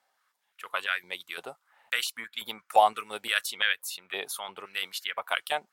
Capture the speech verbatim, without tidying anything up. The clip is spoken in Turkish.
Çok acayibime gidiyordu. beş büyük ligin puan durumunu bir açayım. Evet, şimdi son durum neymiş diye bakarken